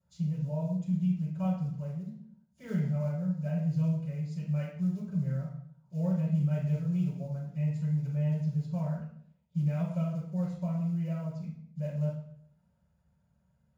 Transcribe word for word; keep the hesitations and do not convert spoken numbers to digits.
She had long too deeply contemplated, fearing, however, that in his own case it might prove a chimera, or that he might never meet a woman answering the demands of his heart. He now found a corresponding reality that left